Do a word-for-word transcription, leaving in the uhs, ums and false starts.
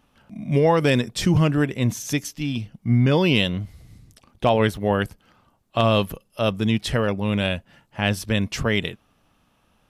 more than two hundred sixty million dollars worth of, of the new Terra Luna has been traded.